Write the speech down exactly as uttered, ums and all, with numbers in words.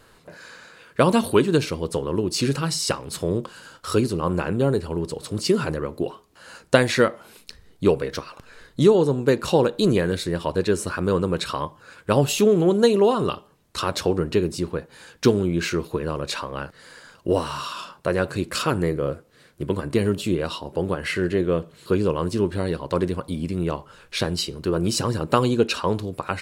然后他回去的时候走的路，其实他想从河西走廊南边那条路走，从青海那边过，但是又被抓了，又这么被扣了一年的时间。好在这次还没有那么长，然后匈奴内乱了，他瞅准这个机会，终于是回到了长安。哇，大家可以看那个，你甭管电视剧也好，甭管是这个河西走廊的纪录片也好，到这地方一定要煽情，对吧？你想想，当一个长途跋涉